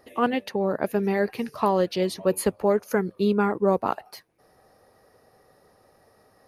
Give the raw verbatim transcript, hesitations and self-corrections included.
on a tour of American colleges with support from Ema Robot.